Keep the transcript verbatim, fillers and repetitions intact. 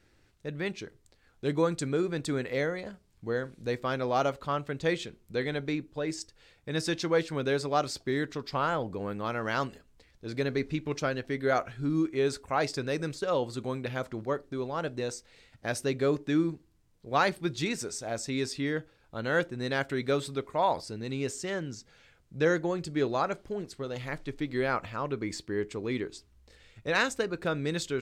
adventure. They're going to move into an area where they find a lot of confrontation. They're going to be placed in a situation where there's a lot of spiritual trial going on around them. There's going to be people trying to figure out who is Christ, and they themselves are going to have to work through a lot of this as they go through life with Jesus, as he is here on earth, and then after he goes to the cross, and then he ascends. There are going to be a lot of points where they have to figure out how to be spiritual leaders. And as they become ministers